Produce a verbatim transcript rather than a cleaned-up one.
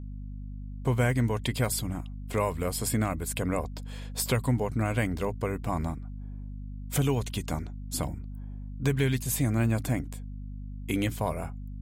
På vägen bort till kassorna för att avlösa sin arbetskamrat strök hon bort några regndroppar ur pannan. Förlåt Kittan, sa hon. Det blev lite senare än jag tänkt. Ingen fara.